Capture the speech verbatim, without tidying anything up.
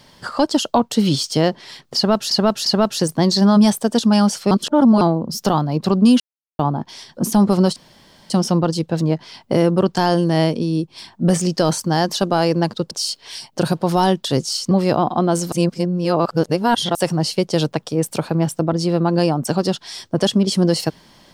Chociaż oczywiście trzeba, trzeba, trzeba przyznać, że no miasta też mają swoją trudną stronę i trudniejszą stronę. Z całą pewnością są bardziej pewnie brutalne i bezlitosne. Trzeba jednak tutaj trochę powalczyć. Mówię o, o nazwie i o najważniejszych na świecie, że takie jest trochę miasto bardziej wymagające. Chociaż no też mieliśmy doświadczenie